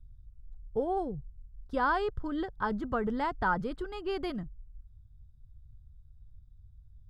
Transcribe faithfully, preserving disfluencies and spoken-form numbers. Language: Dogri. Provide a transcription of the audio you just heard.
ओह्, क्या एह् फुल्ल अज्ज बडलै ताजे चुने गेदे न?